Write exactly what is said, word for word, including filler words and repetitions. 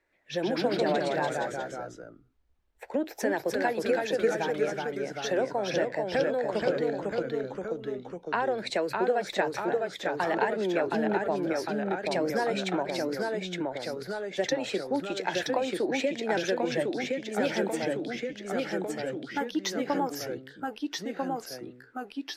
że muszą działać razem. Wkrótce napotkali pierwsze wyzwanie, szeroką rzekę, pełną krokodyłów. Aaron chciał zbudować tratwę, ale Armin miał inny pomysł. Chciał znaleźć most. Zaczęli się kłócić, aż w końcu usiedli na brzegu rzeki, zniechęceni. Magiczny pomocnik, magiczny pomocnik, magiczny